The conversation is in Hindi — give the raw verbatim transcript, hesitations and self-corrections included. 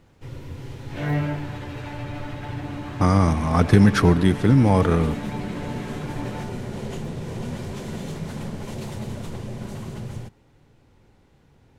हाँ, आधे में छोड़ दी फिल्म। और